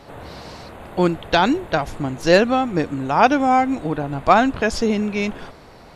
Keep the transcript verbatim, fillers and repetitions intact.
Und dann darf man selber mit dem Ladewagen oder einer Ballenpresse hingehen